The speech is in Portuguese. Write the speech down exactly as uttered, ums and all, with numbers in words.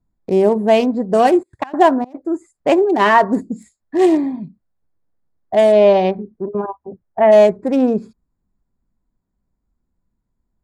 Eu venho de dois casamentos terminados. É, é triste.